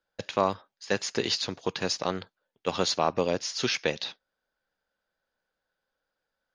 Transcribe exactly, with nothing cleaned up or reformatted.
Etwa setzte ich zum Protest an, doch es war bereits zu spät.